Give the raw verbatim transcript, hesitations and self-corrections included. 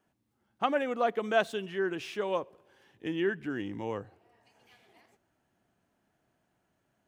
How many would like a messenger to show up in your dream? Or